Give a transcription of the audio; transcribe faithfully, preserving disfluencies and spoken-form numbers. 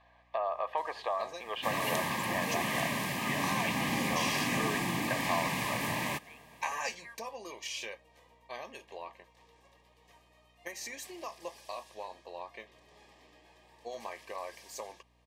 uh, focused on English language and you know, really that knowledge. Ah, you double little shit. Right, I'm just blocking. Can I seriously not look up while I'm blocking? Oh my god, can someone